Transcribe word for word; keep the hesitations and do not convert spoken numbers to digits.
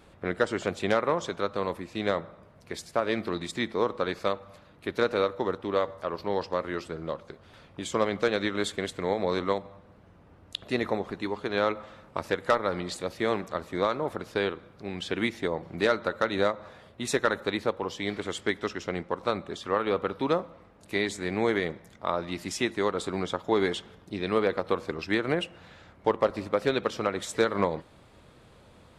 En el caso de San Chinarro, se trata de una oficina que está dentro del distrito de Hortaleza, que trata de dar cobertura a los nuevos barrios del norte. Y solamente añadirles que en este nuevo modelo tiene como objetivo general acercar la Administración al ciudadano, ofrecer un servicio de alta calidad y se caracteriza por los siguientes aspectos que son importantes. El horario de apertura, que es de nueve a diecisiete horas de lunes a jueves y de nueve a catorce los viernes, por participación de personal externo